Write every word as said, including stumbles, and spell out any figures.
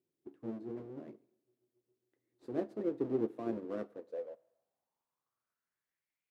between zero and ninety. So that's how you have to do the final reference angle.